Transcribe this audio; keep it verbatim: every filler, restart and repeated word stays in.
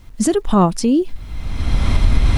Is it a party?